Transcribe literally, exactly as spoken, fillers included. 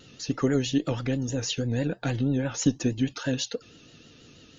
psychologie organisationnelle à l'Université d'Utrecht.